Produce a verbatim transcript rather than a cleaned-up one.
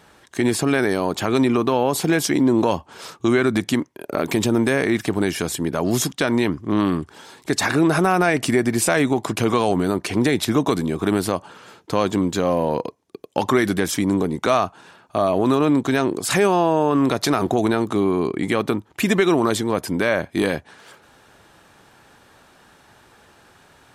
괜히 설레네요. 작은 일로도 설렐 수 있는 거 의외로 느낌 아, 괜찮은데 이렇게 보내주셨습니다. 우숙자님, 음, 그러니까 작은 하나하나의 기대들이 쌓이고 그 결과가 오면은 굉장히 즐겁거든요. 그러면서 더 좀 저 업그레이드 될 수 있는 거니까 아, 오늘은 그냥 사연 같지는 않고 그냥 그 이게 어떤 피드백을 원하신 것 같은데 예.